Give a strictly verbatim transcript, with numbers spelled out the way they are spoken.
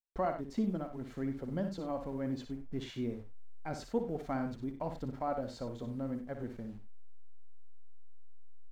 proudly teaming up with Free for Mental Health Awareness Week this year. As football fans, we often pride ourselves on knowing everything.